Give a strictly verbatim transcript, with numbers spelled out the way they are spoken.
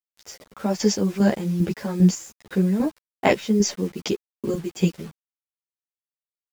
crosses over and becomes a criminal, actions will be will be taken.